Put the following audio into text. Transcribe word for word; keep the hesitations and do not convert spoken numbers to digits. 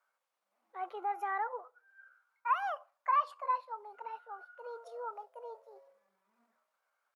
मैं किधर जा रहा हूँ? क्रैश क्रैश हो गई क्रैश हो गई क्रेजी हो गई क्रेजी